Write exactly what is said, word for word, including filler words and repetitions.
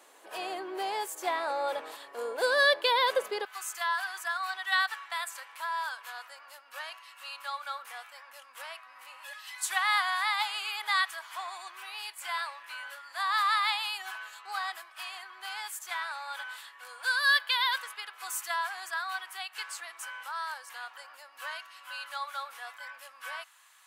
In this town, look at these beautiful stars. I wanna drive a faster car. Nothing can break me, no, no, nothing can break me. Try not to hold me down. Feel alive when I'm in this town. Look at these beautiful stars. I wanna take a trip to Mars. Nothing can break me, no, no, nothing can break me.